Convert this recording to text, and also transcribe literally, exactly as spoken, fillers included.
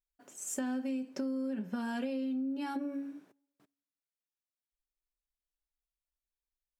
सवितुर्वरेण्यम्